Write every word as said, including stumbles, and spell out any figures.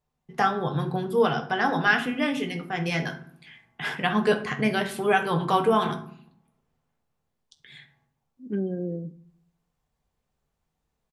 当我们工作了。本来我妈是认识那个饭店的，然后给他那个服务员给我们告状了。嗯，